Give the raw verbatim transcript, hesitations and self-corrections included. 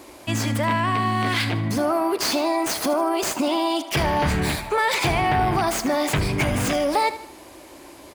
Blue jeans, fluid sneaker. My hair was smooth.